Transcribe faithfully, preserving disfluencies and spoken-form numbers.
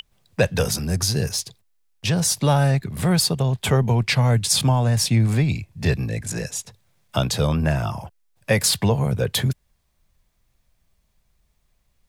that doesn't exist. Just like versatile turbocharged small S U V didn't exist. Until now. Explore the two